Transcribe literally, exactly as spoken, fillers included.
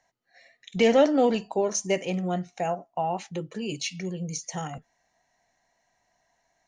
There are no records that anyone fell off the bridge during this time.